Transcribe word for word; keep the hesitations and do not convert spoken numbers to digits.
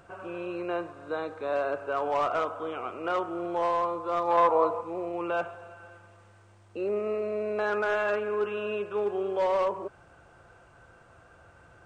وَآتِينَا الزَّكَاةَ وَأَطِعْنَا اللَّهَ وَرَسُولَهُ إِنَّمَا يُرِيدُ اللَّهُ